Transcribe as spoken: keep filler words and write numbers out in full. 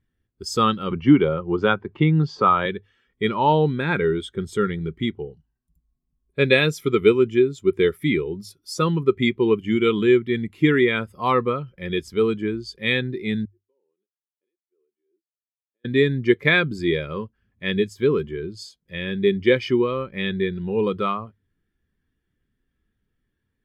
The son of Judah was at the king's side in all matters concerning the people. And as for the villages with their fields, some of the people of Judah lived in Kiriath Arba and its villages, and in and in Jekabzeel and its villages, and in Jeshua and in Moladah,